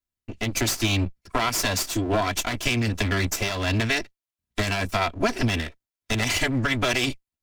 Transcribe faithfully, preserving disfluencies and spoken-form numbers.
interesting process to watch. I came in at the very tail end of it, and I thought, wait a minute. And everybody